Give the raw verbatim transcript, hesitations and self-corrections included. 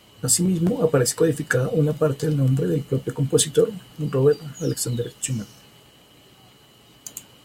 Asimismo, aparece codificada una parte del nombre del propio compositor, Robert Alexander Schumann.